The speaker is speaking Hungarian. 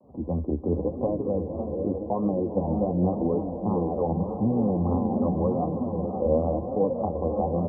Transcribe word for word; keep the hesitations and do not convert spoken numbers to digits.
tizenkét évre tervez, és amelyben benne volt három, minimum három olyan sportághatáron